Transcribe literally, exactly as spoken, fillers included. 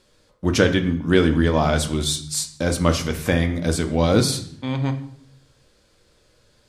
which I didn't really realize was as much of a thing as it was. Mm-hmm.